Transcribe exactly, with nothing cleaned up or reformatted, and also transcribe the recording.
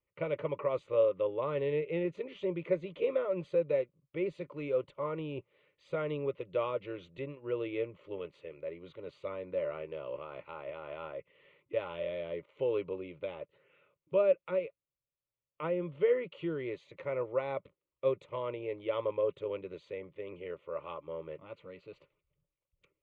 kind of come across the, the line. And, it, and it's interesting because he came out and said that basically Ohtani signing with the Dodgers didn't really influence him, that he was going to sign there. I know. Hi, hi, hi, hi. Yeah, I, I fully believe that. But I, I am very curious to kind of wrap Ohtani and Yamamoto into the same thing here for a hot moment. Well, that's racist.